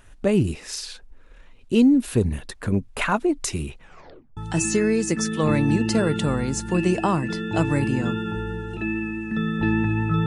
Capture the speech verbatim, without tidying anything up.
space, infinite concavity. A series exploring new territories for the art of radio.